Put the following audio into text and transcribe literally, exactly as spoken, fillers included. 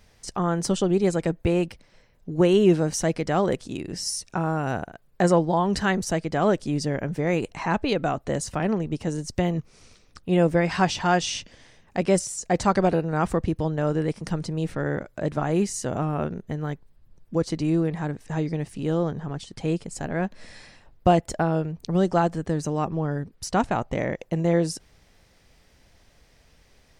on social media as like a big wave of psychedelic use. Uh, as a longtime psychedelic user, I'm very happy about this finally, because it's been, you know, very hush hush. I guess I talk about it enough where people know that they can come to me for advice, um, and like what to do and how to, how you're going to feel and how much to take, et cetera. But um, I'm really glad that there's a lot more stuff out there, and there's